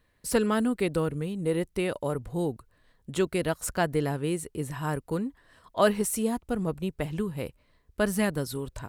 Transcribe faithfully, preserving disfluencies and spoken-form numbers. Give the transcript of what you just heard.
سلمانوں کے دور میں نرتیہ اور بھوگ، جو کہ رقص کا دل آویز اظہار کن اور حسیات پر مبنی پہلو ہے، پر زیادہ زور تھا۔